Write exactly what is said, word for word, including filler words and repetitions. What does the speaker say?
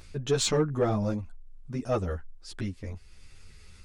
It just heard growling, the other speaking.